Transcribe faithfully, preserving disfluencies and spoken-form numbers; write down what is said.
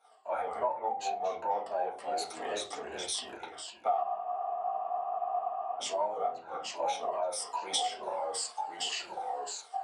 I have not mentioned my Broadway first creation, but as well as much I shall ask question, ask question, ask